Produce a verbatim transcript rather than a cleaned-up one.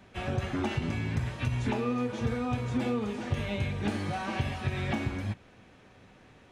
True, true, true, say goodbye to you.